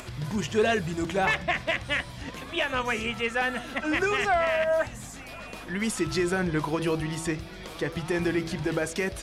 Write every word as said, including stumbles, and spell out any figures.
Bouge de là, le binoclard. Bien envoyé, Jason. Loser. Lui, c'est Jason, le gros dur du lycée. Capitaine de l'équipe de basket,